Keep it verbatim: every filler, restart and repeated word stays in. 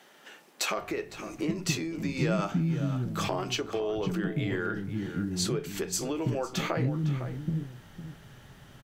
tuck it into the uh, concha bowl of your ear so it fits a little more tight.